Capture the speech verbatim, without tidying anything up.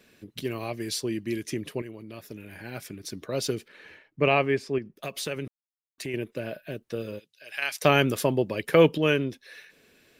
You know, obviously you beat a team twenty-one nothing and a half, and it's impressive. But obviously up seventeen at that at the at halftime, the fumble by Copeland.